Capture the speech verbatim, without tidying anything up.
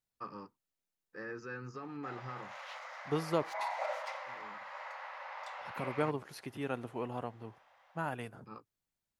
اه اه آه، زي نظام الهرم. بالظبط. اه كانوا بياخدوا فلوس كتيرة اللي فوق الهرم دول. ما علينا. اه